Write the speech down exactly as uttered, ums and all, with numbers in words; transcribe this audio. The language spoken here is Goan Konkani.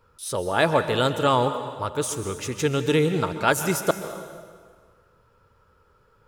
सवाय हॉटेलांत रावंक म्हाका सुरक्षेचे नदरेन नाकाच दिसता.